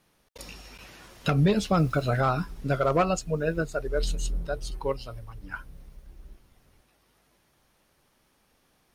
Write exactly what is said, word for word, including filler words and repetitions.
També es va encarregar de gravar les monedes de diverses ciutats i corts d'Alemanya.